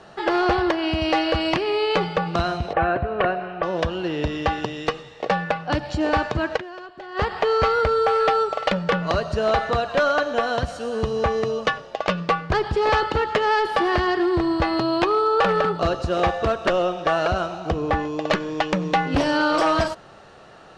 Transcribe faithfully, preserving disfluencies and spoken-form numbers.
mangkalan muli aja padha batu aja padha nesu aja padha saru aja padha ganggu.